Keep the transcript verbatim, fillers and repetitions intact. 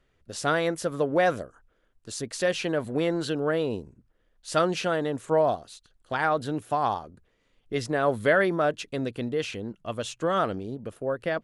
the science of the weather, the succession of winds and rain, sunshine and frost, clouds and fog, is now very much in the condition of astronomy before Kepler.